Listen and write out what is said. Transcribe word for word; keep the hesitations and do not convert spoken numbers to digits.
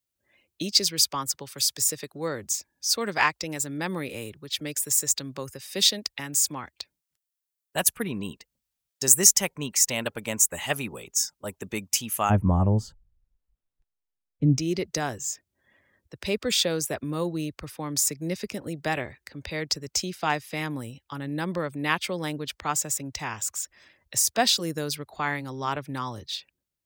Each is responsible for specific words, sort of acting as a memory aid, which makes the system both efficient and smart. That's pretty neat. Does this technique stand up against the heavyweights, like the big T five models? Indeed it does. The paper shows that MoWi performs significantly better compared to the T five family on a number of natural language processing tasks, especially those requiring a lot of knowledge.